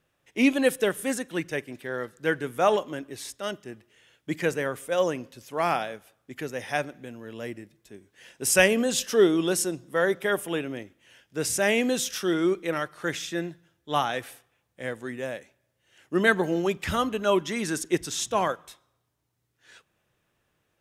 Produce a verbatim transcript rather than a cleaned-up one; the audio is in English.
Even if they're physically taken care of, their development is stunted because they are failing to thrive because they haven't been related to. The same is true, listen very carefully to me, the same is true in our Christian life every day. Remember, when we come to know Jesus, it's a start.